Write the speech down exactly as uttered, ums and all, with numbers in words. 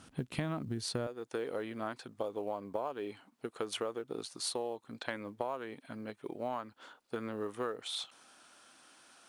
It cannot be said that they are united by the one body, because rather does the soul contain the body and make it one than the reverse.